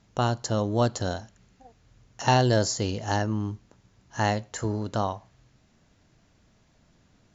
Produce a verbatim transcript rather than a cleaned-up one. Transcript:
Butterwater L C M 喺兔度